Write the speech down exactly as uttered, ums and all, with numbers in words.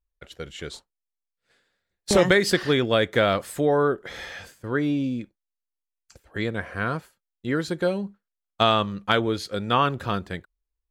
much that it's just... So yeah. basically, like, uh, four, three, three and a half years ago, um, I was a non-content